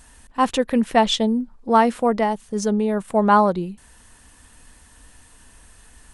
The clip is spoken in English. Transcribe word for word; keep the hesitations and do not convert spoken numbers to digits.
After confession, life or death is a mere formality.